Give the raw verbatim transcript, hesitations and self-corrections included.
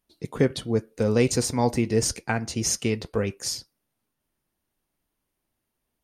equipped with the latest multi-disc anti-skid brakes.